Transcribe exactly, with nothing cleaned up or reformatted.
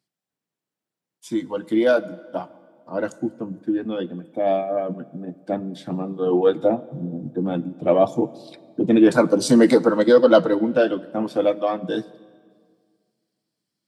Sí, cualquiera. Ah, ahora justo me estoy viendo de que me, está, me, me están llamando de vuelta en el tema del trabajo. Lo tiene que dejar, pero, sí me quedo, pero me quedo con la pregunta de lo que estamos hablando antes.